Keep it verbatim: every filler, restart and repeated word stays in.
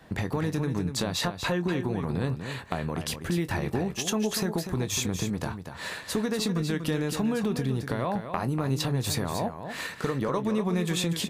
백 원이 드는 문자 샵 팔구일공으로는 말머리 키플리 달고 추천곡 세 곡 보내주시면 됩니다. 소개되신 분들께는 선물도 드리니까요. 많이 많이 참여해주세요. 그럼 여러분이 보내주신 키플리